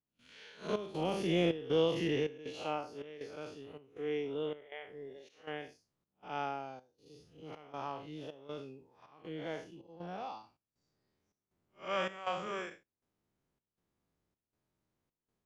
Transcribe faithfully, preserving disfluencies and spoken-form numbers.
Once again, the ability to hit the shots, especially from three, Lillard having the strength. Uh, you know how he wasn't, how many guys he pulled that off. Uh, you know,